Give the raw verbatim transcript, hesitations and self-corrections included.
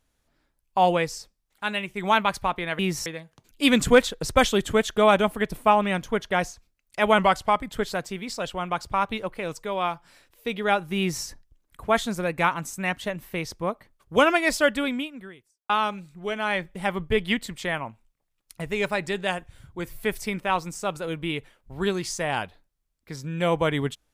Always. On anything. Winebox Poppy and everything. Even Twitch, especially Twitch. Go, uh, don't forget to follow me on Twitch, guys. At Winebox Poppy, twitch.tv slash Winebox Poppy. Okay, let's go uh, figure out these questions that I got on Snapchat and Facebook. When am I going to start doing meet and greets? Um, when I have a big YouTube channel. I think if I did that with fifteen thousand subs, that would be really sad. Because nobody would...